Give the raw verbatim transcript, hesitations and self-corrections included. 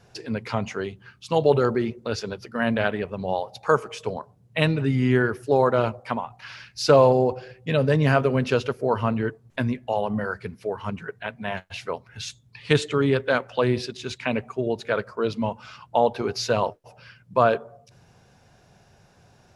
in the country. Snowball Derby, listen, it's the granddaddy of them all. It's perfect storm. End of the year, Florida, come on. So, you know, then you have the Winchester four hundred and the All-American four hundred at Nashville. His history at that place, it's just kind of cool. It's got a charisma all to itself. But